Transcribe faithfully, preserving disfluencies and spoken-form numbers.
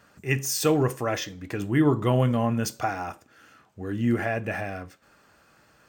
it's so refreshing because we were going on this path where you had to have